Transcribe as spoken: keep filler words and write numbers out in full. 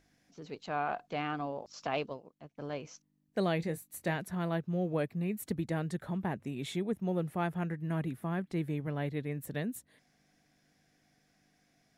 which are down or stable at the least. The latest stats highlight more work needs to be done to combat the issue, with more than five hundred ninety-five D V-related incidents.